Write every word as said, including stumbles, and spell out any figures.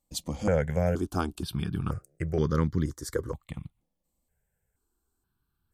på högvarv i tankesmedjorna i båda de politiska blocken.